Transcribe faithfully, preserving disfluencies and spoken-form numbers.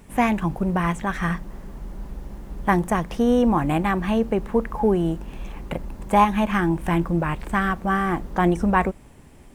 แฟนของคุณบาสล่ะคะหลังจากที่หมอแนะนำให้ไปพูดคุยแจ้งให้ทางแฟนคุณบาสทราบว่าตอนนี้คุณบาส